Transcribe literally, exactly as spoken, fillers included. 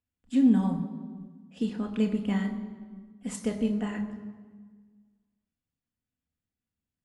You know, he hotly began, stepping back.